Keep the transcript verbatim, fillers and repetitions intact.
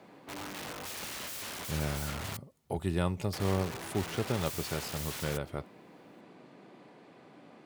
Eh, och egentligen så fortsätter den här processen hos mig därför att